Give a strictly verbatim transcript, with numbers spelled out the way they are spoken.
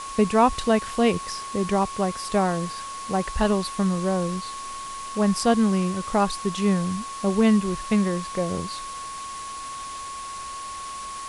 They dropped like flakes, they dropped like stars, like petals from a rose, when suddenly across the June a wind with fingers goes.